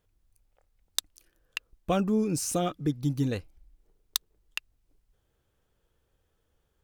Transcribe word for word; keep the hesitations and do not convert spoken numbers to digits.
Pandu nsã begingilɛ.